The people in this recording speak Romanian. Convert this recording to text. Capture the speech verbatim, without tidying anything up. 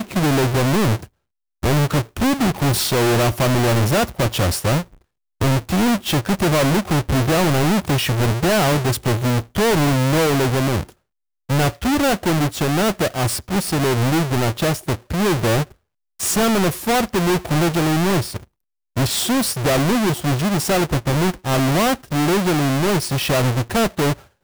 vechiului legământ, pentru că publicul său era familiarizat cu aceasta, în timp ce câteva lucruri priveau înainte și vorbeau despre viitorul nou legământ. Natura condiționată a spuselor lui din această pildă seamănă foarte mult cu legea lui Moise. Iisus, de-a lungul slujirii sale pe pământ, a luat legea lui Moise și a ridicat-o